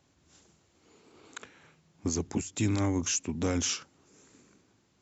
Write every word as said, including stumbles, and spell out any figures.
запусти навык что дальше